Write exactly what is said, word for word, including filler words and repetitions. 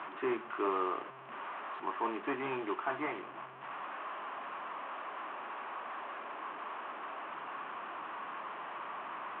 这个怎么说？你最近有看电影吗？